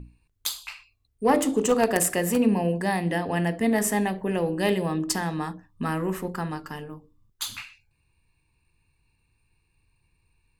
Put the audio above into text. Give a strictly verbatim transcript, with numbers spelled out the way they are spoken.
Watu kutoka kaskazini mwa Uganda wanapenda sana kula ugali wa mtama maarufu kama kalo.